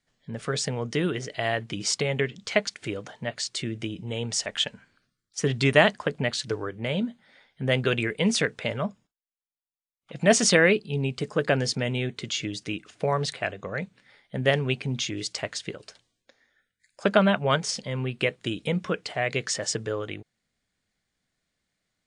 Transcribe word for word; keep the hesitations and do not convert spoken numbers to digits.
And the first thing we'll do is add the standard text field next to the name section. So to do that, click next to the word name, and then go to your Insert panel. If necessary, you need to click on this menu to choose the Forms category, and then we can choose Text Field. Click on that once, and we get the Input Tag Accessibility.